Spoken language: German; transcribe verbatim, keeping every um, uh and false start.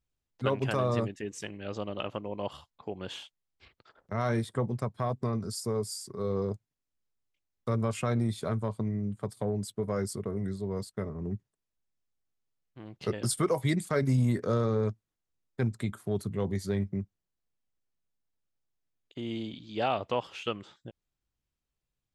Ich Dann glaube, kein unter, Intimitätsding mehr, sondern einfach nur noch komisch. ja, ich glaube, unter Partnern ist das äh, dann wahrscheinlich einfach ein Vertrauensbeweis oder irgendwie sowas, keine Ahnung. Äh, Okay. Es wird auf jeden Fall die äh, Fremdgehquote, glaube ich, senken. I- Ja, doch, stimmt.